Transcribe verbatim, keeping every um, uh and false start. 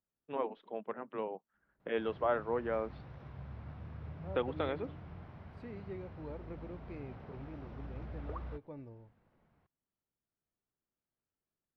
nuevos, como por ejemplo eh, los Battle Royals. Ah, ¿Te gustan esos? también. Sí, llegué a jugar. Recuerdo que, por ejemplo, en dos mil veinte, ¿no? Fue cuando